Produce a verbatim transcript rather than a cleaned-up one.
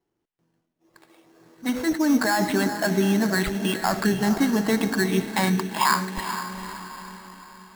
This is when graduates of the university are presented with their degrees and capped.